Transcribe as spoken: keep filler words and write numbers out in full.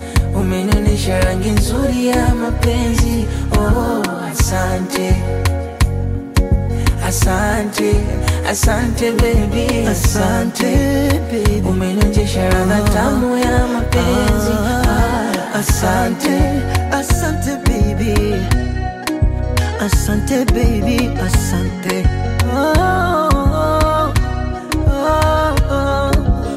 Umenionyesha rangi nzuri ya mapenzi. Oh, asante, asante, asante baby, asante baby. Umenionyesha ladha tamu ya mapenzi. Ah, asante, asante baby, asante baby, asante. Oh.